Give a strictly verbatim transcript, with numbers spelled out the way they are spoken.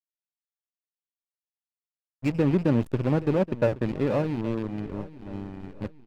جدا جدا الاستخدامات دلوقتي بتاعت الاي اي